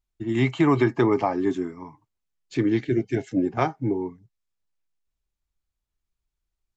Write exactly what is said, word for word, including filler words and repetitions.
일 킬로미터 될 때마다 알려줘요. 지금 일 킬로미터 뛰었습니다. 뭐,